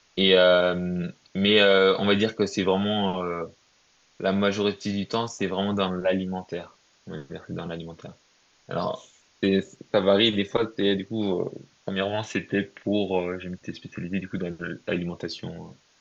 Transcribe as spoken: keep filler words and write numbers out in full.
Et euh, mais euh, on va dire que c'est vraiment euh, la majorité du temps, c'est vraiment dans l'alimentaire. On va dire que c'est dans l'alimentaire. Alors, c'est- ça varie. Des fois, c'est du coup, euh, premièrement, c'était pour, euh, je m'étais spécialisé du coup dans l'alimentation